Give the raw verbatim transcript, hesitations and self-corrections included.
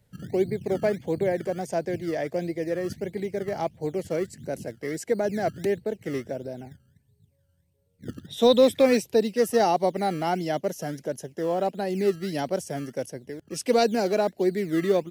कोई भी profile photo add करना चाहते हो तो ये आइकॉन दिखाई दे रहा है, इस पर क्लिक करके आप फ़ोटो सर्च कर सकते हो। इसके बाद में अपडेट पर क्लिक कर देना। सो so, दोस्तों इस तरीके से आप अपना नाम यहाँ पर चेंज कर सकते हो और अपना इमेज भी यहाँ पर चेंज कर सकते हो। इसके बाद में अगर आप कोई भी वीडियो